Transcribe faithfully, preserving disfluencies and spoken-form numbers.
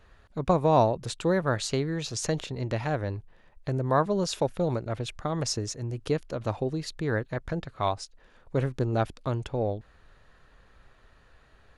Above all, the story of our Savior's ascension into heaven and the marvelous fulfillment of his promises in the gift of the Holy Spirit at Pentecost would have been left untold.